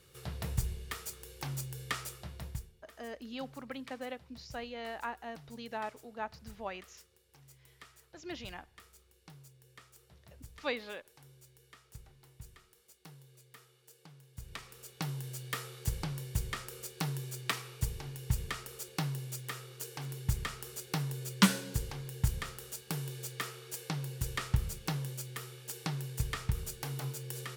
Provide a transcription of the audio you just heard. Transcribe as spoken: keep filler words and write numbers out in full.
Uh, e eu, por brincadeira, comecei a, a, a apelidar o gato de Void. Mas imagina... Pois...